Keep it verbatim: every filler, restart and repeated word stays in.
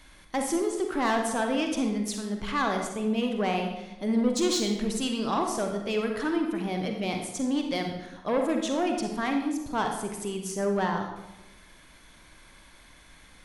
As soon as the crowd saw the attendants from the palace, they made way, and the magician, perceiving also that they were coming for him, advanced to meet them, overjoyed to find his plot succeed so well.